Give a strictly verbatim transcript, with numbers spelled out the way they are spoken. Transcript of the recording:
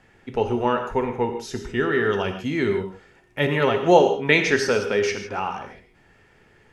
people who aren't quote unquote superior like you, and you're like, well, nature says they should die.